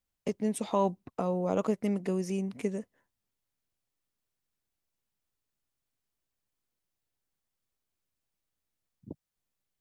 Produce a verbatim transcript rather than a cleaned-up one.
اتنين صحاب او علاقة اتنين متجوزين كده.